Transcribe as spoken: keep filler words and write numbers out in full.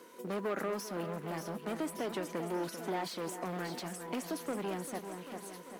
Ve borroso y nublado, ve destellos de luz, flashes o manchas. Estos podrían ser